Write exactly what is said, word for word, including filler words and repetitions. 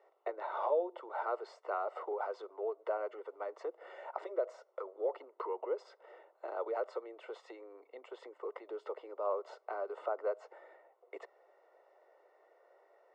and how to have a staff who has a more data-driven mindset. I think that's a work in progress. Uh, we had some interesting, interesting thought leaders talking about uh, the fact that it's